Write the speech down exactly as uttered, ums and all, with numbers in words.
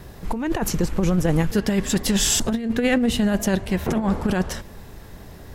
dokumentacji do sporządzenia. Tutaj przecież orientujemy się na cerkiew, tą akurat